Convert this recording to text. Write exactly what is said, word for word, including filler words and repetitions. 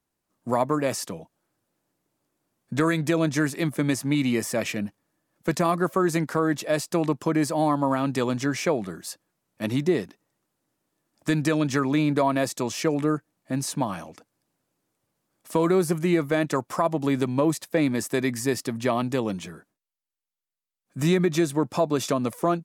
Robert Estel. During Dillinger's infamous media session, photographers encouraged Estel to put his arm around Dillinger's shoulders, and he did. Then Dillinger leaned on Estel's shoulder and smiled. Photos of the event are probably the most famous that exist of John Dillinger. The images were published on the front